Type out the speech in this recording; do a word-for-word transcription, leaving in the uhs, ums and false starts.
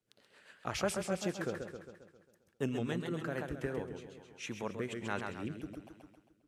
Așa se face că, în momentul în care tu te rogi și vorbești în alte limbi,